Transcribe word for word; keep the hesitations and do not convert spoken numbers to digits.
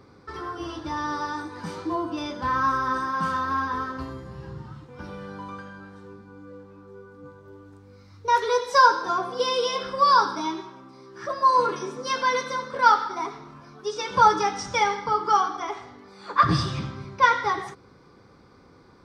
Mówię wam. Nagle co to? Wieje chłodem. Chmury, z nieba lecą krople. Dzisiaj podziać tę pogodę. A psich, katar